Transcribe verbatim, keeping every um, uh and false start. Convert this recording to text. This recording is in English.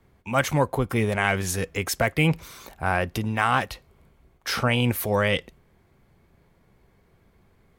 much more quickly than I was expecting. Uh, did not train for it